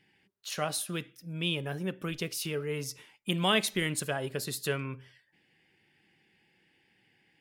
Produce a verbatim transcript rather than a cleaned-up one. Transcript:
trust with me. And I think the pretext here is, in my experience of our ecosystem,